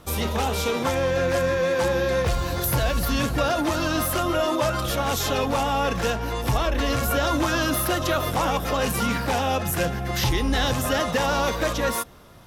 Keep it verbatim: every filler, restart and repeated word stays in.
شوارده خرب زاول سجا خواخوزی خابزه شنب زدا خجست